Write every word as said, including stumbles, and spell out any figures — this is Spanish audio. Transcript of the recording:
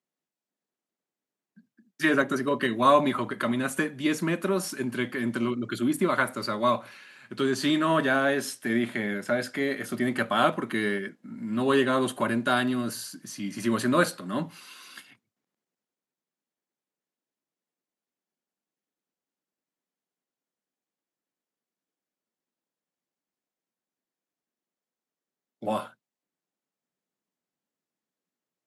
Sí, exacto, así como que, wow, mijo, que caminaste diez metros entre, que- entre lo, lo que subiste y bajaste, o sea, wow. Entonces, sí, no, ya este, dije, ¿sabes qué? Esto tiene que parar porque no voy a llegar a los cuarenta años si, si sigo haciendo esto, ¿no? Wow.